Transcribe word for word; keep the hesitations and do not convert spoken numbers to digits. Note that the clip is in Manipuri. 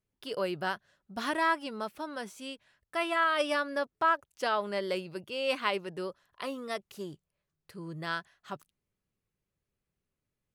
ꯒꯤ ꯑꯣꯏꯕ ꯚꯥꯔꯥꯒꯤ ꯃꯐꯝ ꯑꯁꯤ ꯀꯌꯥ ꯌꯥꯝꯅ ꯄꯥꯛ ꯆꯥꯎꯅ ꯂꯩꯕꯒꯦ ꯍꯥꯏꯕꯗꯨ ꯑꯩ ꯉꯛꯈꯤ! ꯊꯨꯅ ꯍꯞ